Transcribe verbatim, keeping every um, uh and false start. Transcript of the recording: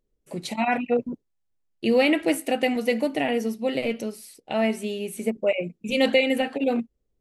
escucharlo. Y bueno, pues tratemos de encontrar esos boletos, a ver si, si se puede. Y si no te vienes a Colombia.